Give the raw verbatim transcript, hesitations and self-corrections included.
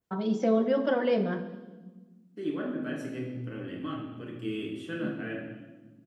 Y se volvió un problema. Sí, igual me parece que es un problemón, porque yo no, a ver.